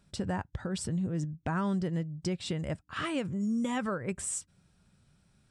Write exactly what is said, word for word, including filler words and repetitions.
to that person who is bound in addiction, if I have never experienced